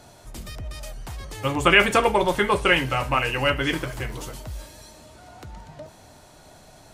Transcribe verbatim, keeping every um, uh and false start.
Nos gustaría ficharlo por doscientos treinta. Vale, yo voy a pedir trescientos, eh.